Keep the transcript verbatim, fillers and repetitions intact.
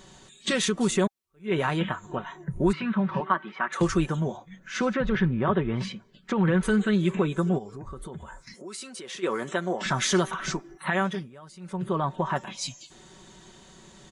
这时顾玄和月牙也赶了过来，吴昕从头发底下抽出一个木偶，说这就是女妖的原型。众人纷纷疑惑一个木偶如何作怪。吴昕解释有人在木偶上施了法术，才让这女妖兴风作乱祸害百姓。